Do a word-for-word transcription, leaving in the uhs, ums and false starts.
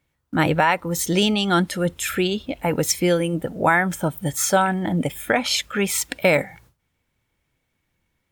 My bag was leaning onto a tree. I was feeling the warmth of the sun and the fresh, crisp air.